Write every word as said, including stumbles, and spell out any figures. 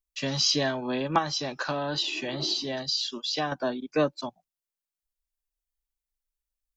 玄藓为蔓藓科玄藓属下的一个种。